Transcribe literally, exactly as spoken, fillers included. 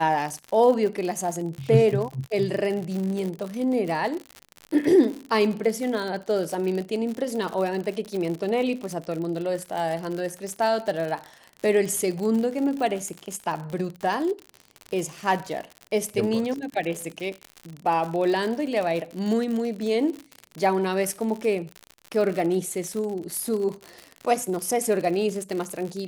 obvio que las hacen, pero el rendimiento general ha impresionado a todos. A mí me tiene impresionado, obviamente que Kimi Antonelli, pues a todo el mundo lo está dejando descrestado, tarara. Pero el segundo que me parece que está brutal es Hadjar. Este niño me parece que va volando y le va a ir muy, muy bien, ya una vez como que, que organice su, su, pues no sé, se organice, esté más tranquilo